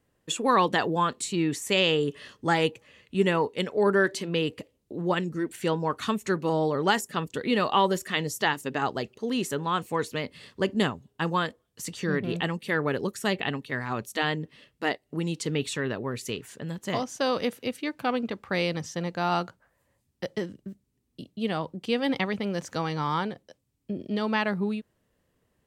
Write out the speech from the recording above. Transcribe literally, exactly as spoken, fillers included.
world that want to say, like, you know, in order to make one group feel more comfortable or less comfortable, you know, all this kind of stuff about like police and law enforcement. Like, no, I want security. Mm-hmm. I don't care what it looks like. I don't care how it's done, but we need to make sure that we're safe. And that's it. Also, if, if you're coming to pray in a synagogue, uh, you know, given everything that's going on, no matter who you